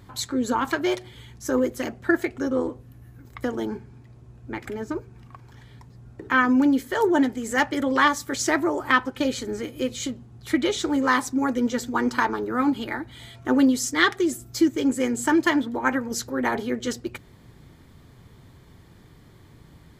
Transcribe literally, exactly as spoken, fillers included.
screws off of it, so it's a perfect little filling mechanism. Um, when you fill one of these up, it'll last for several applications. It, it should traditionally last more than just one time on your own hair. Now when you snap these two things in, sometimes water will squirt out here just because